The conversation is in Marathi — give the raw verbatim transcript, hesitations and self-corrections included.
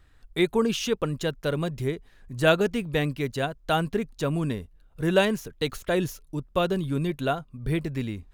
एकोणीसशे पंचात्तर मध्ये जागतिक बँकेच्या तांत्रिक चमूने रिलायन्स टेक्सटाईल्स उत्पादन युनिटला भेट दिली.